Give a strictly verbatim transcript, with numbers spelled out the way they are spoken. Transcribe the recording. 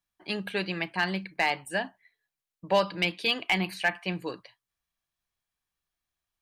including metallic beds, both making and extracting wood.